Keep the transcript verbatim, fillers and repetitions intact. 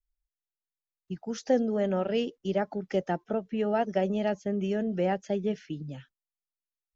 Ikusten duen horri irakurketa propio bat gaineratzen dion behatzaile fina.